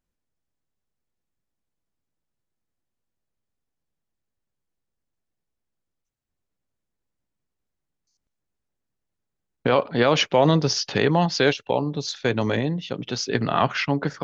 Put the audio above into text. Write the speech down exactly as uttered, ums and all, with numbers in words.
Ja, ja, spannendes Thema, sehr spannendes Phänomen. Ich habe mich das eben auch schon gefragt.